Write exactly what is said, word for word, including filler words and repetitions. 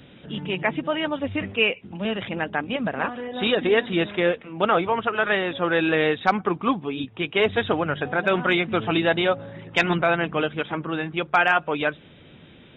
Y que casi podríamos decir que muy original también, ¿verdad? Sí, así es, y es que, bueno, hoy vamos a hablar eh, sobre el eh, Sant Pru Club. ¿Y qué, qué es eso? Bueno, se trata de un proyecto solidario que han montado en el Colegio San Prudencio para apoyar